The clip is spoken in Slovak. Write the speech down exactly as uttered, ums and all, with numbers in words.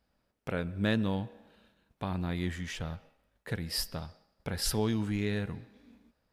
pre meno Pána Ježiša Krista, pre svoju vieru.